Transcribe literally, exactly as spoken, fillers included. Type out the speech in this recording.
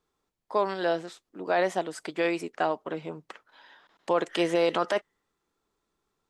con los lugares a los que yo he visitado, por ejemplo, porque se nota